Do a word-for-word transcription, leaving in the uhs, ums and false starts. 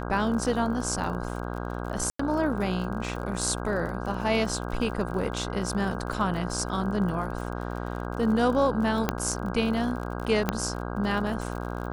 bounds it on the south, a similar range or spur, the highest peak of which is Mount Conness on the north, the noble Mounts Dana, Gibbs, Mammoth,